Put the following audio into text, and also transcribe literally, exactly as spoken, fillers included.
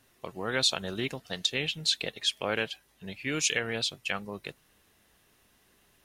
But workers on illegal plantations get exploited and huge areas of jungle get